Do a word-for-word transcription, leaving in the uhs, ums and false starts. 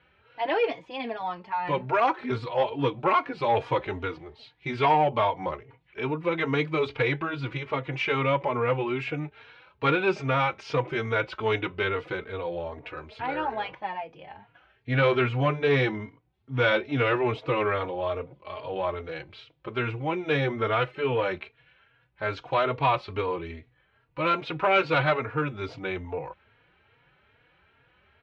I know we haven't seen him in a long time. But Brock is all, look, Brock is all fucking business. He's all about money. It would fucking make those papers if he fucking showed up on Revolution, but it is not something that's going to benefit in a long-term scenario. I don't like that idea. You know, there's one name that, you know, everyone's throwing around a lot of uh, a lot of names, but there's one name that I feel like has quite a possibility, but I'm surprised I haven't heard this name more.